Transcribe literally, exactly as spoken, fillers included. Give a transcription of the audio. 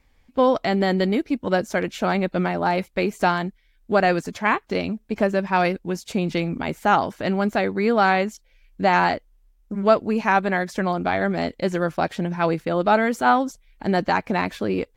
people. And then the new people that started showing up in my life based on what I was attracting because of how I was changing myself. And once I realized that what we have in our external environment is a reflection of how we feel about ourselves, and that that can actually